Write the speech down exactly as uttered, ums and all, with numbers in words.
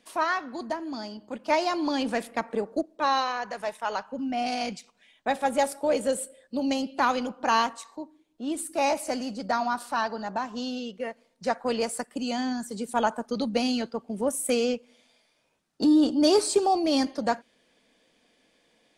afago da mãe, porque aí a mãe vai ficar preocupada, vai falar com o médico, vai fazer as coisas no mental e no prático e esquece ali de dar um afago na barriga, de acolher essa criança, de falar, tá tudo bem, eu tô com você. E neste momento da